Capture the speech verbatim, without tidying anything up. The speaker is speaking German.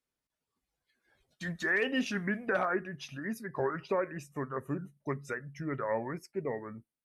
Die dänische Minderheit in Schleswig-Holstein ist von der fünf Prozent Hürde ausgenommen.